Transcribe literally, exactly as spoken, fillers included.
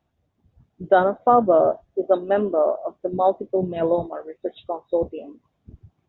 Dana-Farber is a member of the Multiple Myeloma Research Consortium.